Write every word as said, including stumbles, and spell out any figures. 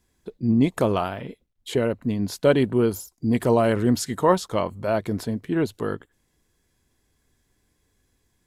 Nikolai Cherepnin studied with Nikolai Rimsky-Korskov back in Saint Petersburg.